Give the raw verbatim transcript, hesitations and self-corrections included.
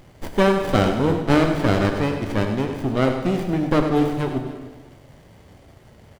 तर साल्मोन आम शाराच्या दिसांनी सुमार तीस मिनटां पयस हें